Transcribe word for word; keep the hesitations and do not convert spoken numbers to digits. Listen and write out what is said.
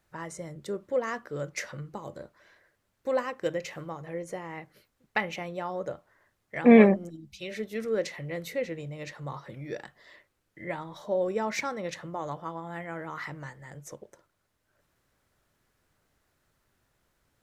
发现，就布拉格城堡的布拉格的城堡它是在半山腰的，然后你平时居住的城镇确实离那个城堡很远，然后要上那个城堡的话弯弯绕绕还蛮难走的。